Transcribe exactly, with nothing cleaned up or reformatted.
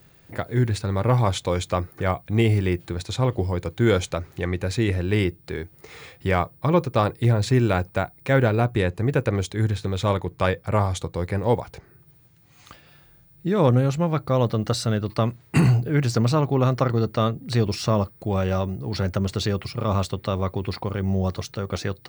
yhdistelmärahastoista ja niihin liittyvästä salkunhoitotyöstä ja mitä siihen liittyy. Ja aloitetaan ihan sillä, että käydään läpi, että mitä tämmöiset yhdistelmäsalkut tai rahastot oikein ovat. Joo, no jos mä vaikka aloitan tässä, niin tota, yhdistelmäsalkuillehan tarkoitetaan sijoitussalkkua ja usein tämmöistä sijoitusrahasto- tai vakuutuskorin muotosta, joka sijoittaa